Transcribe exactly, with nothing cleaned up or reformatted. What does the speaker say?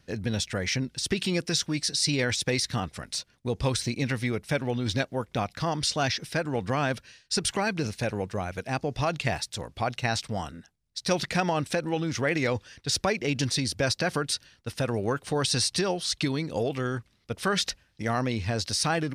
administration speaking at this week's Sea Air Space Conference. We'll post the interview at federalnewsnetwork.com slash Federal Drive. Subscribe to the Federal Drive at Apple Podcasts or Podcast One. Still to come on Federal News Radio, despite agencies' best efforts, the federal workforce is still skewing older. But first, the Army has decided